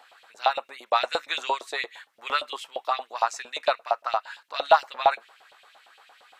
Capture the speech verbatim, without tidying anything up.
इंसान अपनी इबादत के ज़ोर से बुलंद उस मुकाम को हासिल नहीं कर पाता, तो अल्लाह तबारक